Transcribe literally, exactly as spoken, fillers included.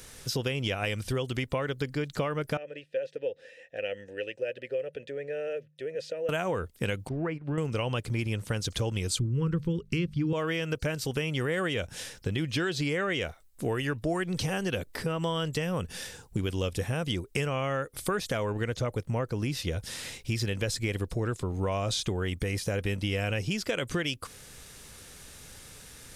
Pennsylvania. I am thrilled to be part of the Good Karma Comedy Festival, and I'm really glad to be going up and doing a doing a solid hour in a great room that all my comedian friends have told me is wonderful if you are in the Pennsylvania area, the New Jersey area, or you're bored in Canada. Come on down. We would love to have you. In our first hour, we're going to talk with Mark Alicia. He's an investigative reporter for Raw Story based out of Indiana. He's got a pretty